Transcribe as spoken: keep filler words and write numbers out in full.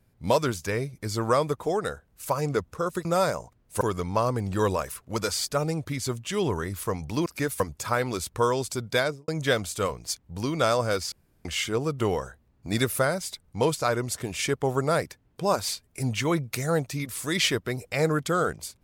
Mother's Day is around the corner. Find the perfect Nile for the mom in your life with a stunning piece of jewelry from Blue Gift. From timeless pearls to dazzling gemstones, Blue Nile has she'll adore. Need it fast? Most items can ship overnight. Plus, enjoy guaranteed free shipping and returns.